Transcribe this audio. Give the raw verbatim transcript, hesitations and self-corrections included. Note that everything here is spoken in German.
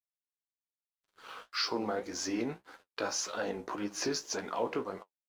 Schon mal gesehen, dass ein Polizist sein Auto beim